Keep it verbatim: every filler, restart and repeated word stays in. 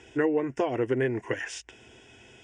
No one thought of an inquest.